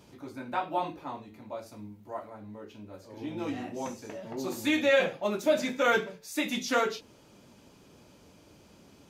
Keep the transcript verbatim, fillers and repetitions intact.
Because then that one pound you can buy some Brightline merchandise because oh, you know yes. you want it. Oh. So see you there on the twenty-third, City Church.